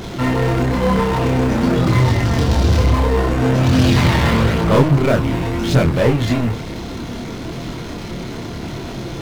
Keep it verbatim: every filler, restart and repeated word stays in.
Home Radio, serveis in...